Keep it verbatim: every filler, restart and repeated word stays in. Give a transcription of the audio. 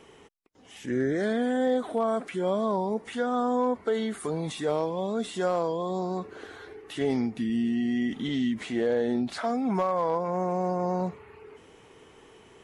雪花飘飘，北风萧萧，天地一片苍茫。